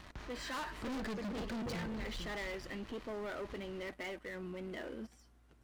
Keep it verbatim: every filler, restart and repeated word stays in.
The shot filmed the people down their shutters and people were opening their bedroom windows.